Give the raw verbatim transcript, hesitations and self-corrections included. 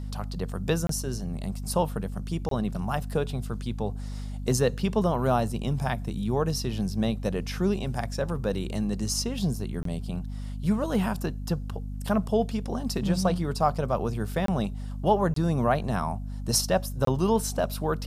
talk to different businesses and, and consult for different people and even life coaching for people, is that people don't realize the impact that your decisions make, that it truly impacts everybody, and the decisions that you're making, you really have to, to pull, kind of pull people into, just mm-hmm. like you were talking about with your family. What we're doing right now, the steps, the little steps we're